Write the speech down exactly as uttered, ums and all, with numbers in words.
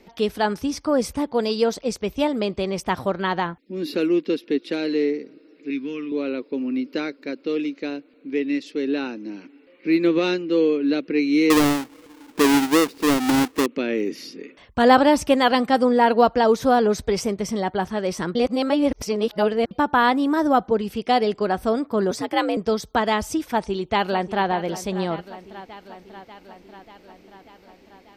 que Francisco está con ellos especialmente en esta jornada. Un saludo especial rivolgo a la comunidad católica venezuelana, rinnovando la preghiera per il vostro amato paese. Palabras que han arrancado un largo aplauso a los presentes en la plaza de San Bletnemeyer. El Papa ha animado a purificar el corazón con los sacramentos para así facilitar la entrada del Señor.